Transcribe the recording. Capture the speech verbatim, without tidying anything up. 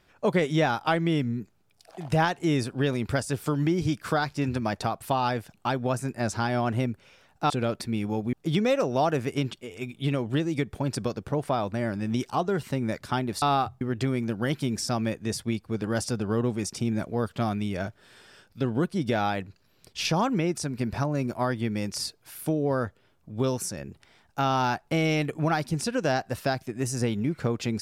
Okay, yeah, I mean, that is really impressive. For me, he cracked into my top five. I wasn't as high on him. Uh, stood out to me. Well, we, you made a lot of, in, you know, really good points about the profile there. And then the other thing that kind of, uh, we were doing the ranking summit this week with the rest of the RotoViz team that worked on the, uh, the rookie guide. Sean made some compelling arguments for Wilson. Uh, and when I consider that, the fact that this is a new coaching